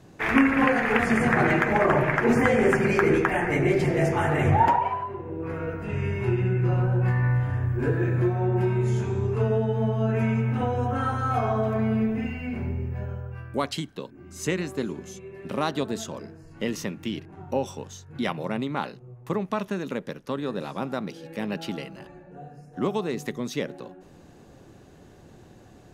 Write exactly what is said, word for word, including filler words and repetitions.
No importa que no se sepan el coro, ustedes griten y canten, echen desmadre. Guachito, Seres de Luz, Rayo de Sol, El Sentir, Ojos y Amor Animal fueron parte del repertorio de la banda mexicana chilena. Luego de este concierto,